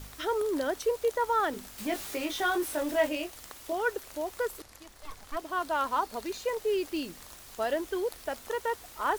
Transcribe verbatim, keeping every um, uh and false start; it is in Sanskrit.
अहं न चिन्तितवान् यत् तेषां सङ्ग्रहे फोर्ड् फोकस् भागाः भविष्यन्ति इति, परन्तु तत्र तत् आसीत्।